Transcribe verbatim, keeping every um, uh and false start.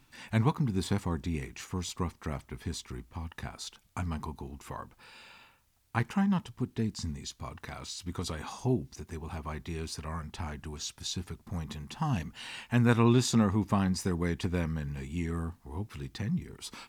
And welcome to this F R D H, First Rough Draft of History podcast. I'm Michael Goldfarb. I try not to put dates in these podcasts because I hope that they will have ideas that aren't tied to a specific point in time, and that a listener who finds their way to them in a year, or hopefully ten years,